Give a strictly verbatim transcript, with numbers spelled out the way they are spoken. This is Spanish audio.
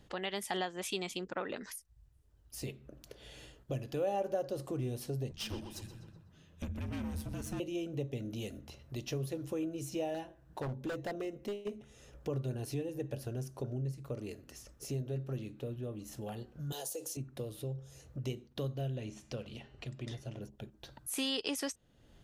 poner en salas de cine sin problemas. Sí. Bueno, te voy a dar datos curiosos de Chosen. El primero es una serie independiente. The Chosen fue iniciada completamente por donaciones de personas comunes y corrientes, siendo el proyecto audiovisual más exitoso de toda la historia. ¿Qué opinas al respecto? Sí, eso es